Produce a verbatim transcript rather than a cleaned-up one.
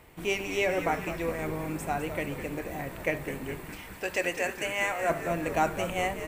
के लिए, और बाकी जो है वो हम सारे कड़ी के अंदर ऐड कर देंगे। तो चले चलते हैं और अब लगाते हैं